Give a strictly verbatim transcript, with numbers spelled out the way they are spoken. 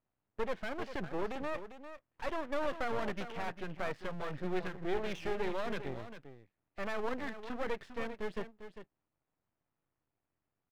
But if I'm a subordinate, I don't know if I want to be captained by someone who isn't really sure they want to be. And I wonder to what extent there's a